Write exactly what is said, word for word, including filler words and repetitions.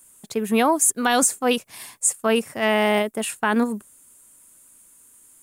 brzmią, mają swoich, swoich e, też fanów.